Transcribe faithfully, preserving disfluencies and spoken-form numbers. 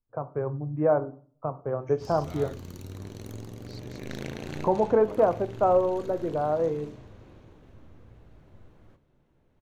campeón mundial, campeón de Champions. Exacto. Sí, sí, sí. ¿Cómo crees que ha afectado la llegada de él